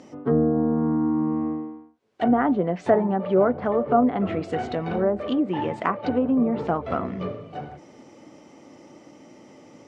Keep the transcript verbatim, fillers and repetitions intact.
Imagine if setting up your telephone entry system were as easy as activating your cell phone.